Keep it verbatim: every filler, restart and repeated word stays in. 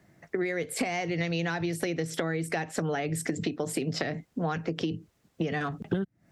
rear its head. And I mean, obviously the story's got some legs because people seem to want to keep, you know,